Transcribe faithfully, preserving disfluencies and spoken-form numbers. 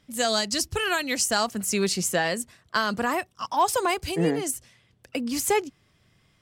Zilla, just put it on yourself and see what she says. Um, but I also, my opinion mm-hmm. is, you said